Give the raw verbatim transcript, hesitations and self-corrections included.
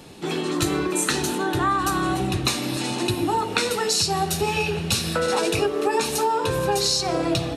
Like a breath of fresh air.